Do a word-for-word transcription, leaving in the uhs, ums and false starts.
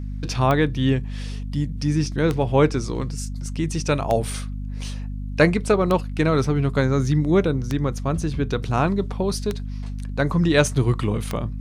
Tage, die, die, die sich, das war heute so und es, es geht sich dann auf. Dann gibt es aber noch, genau, das habe ich noch gar nicht gesagt, sieben Uhr, dann sieben Uhr zwanzig wird der Plan gepostet. Dann kommen die ersten Rückläufer.